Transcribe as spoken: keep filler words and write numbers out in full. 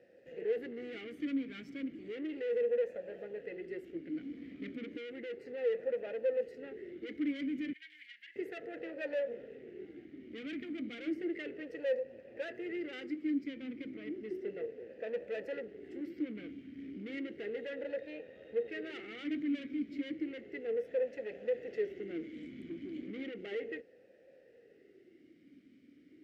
ఈరోజు మీ అవసరం ఈ రాష్ట్రానికి ఏమీ లేదని కూడా సందర్భంగా తెలియజేసుకుంటున్నా. ఇప్పుడు కోవిడ్ వచ్చినా, ఎప్పుడు వరదలు వచ్చినా, ఎప్పుడు ఏది జరిగినా ఎవరికి సపోర్టివ్గా లేదు, ఎవరికి ఒక భరోసాను కల్పించలేదు. ప్రతిదీ రాజకీయం చేయడానికి ప్రయత్నిస్తున్నాం. కానీ ప్రజలు చూస్తున్నారు. నేను తల్లిదండ్రులకి, ముఖ్యంగా ఆడపిల్లలకి చేతులెత్తి నమస్కరించి విజ్ఞప్తి చేస్తున్నాను. మీరు బయట